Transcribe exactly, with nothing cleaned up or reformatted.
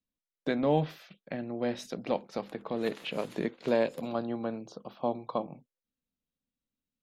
The north and west blocks of the college are declared monuments of Hong Kong.